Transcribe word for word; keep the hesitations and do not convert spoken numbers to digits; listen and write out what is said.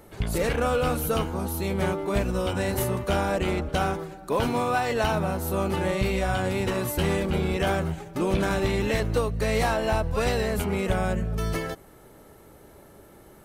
Cierro los ojos y me acuerdo de su carita, cómo bailaba, sonreía y de ese mirar. Luna, dile tú que ya la puedes mirar.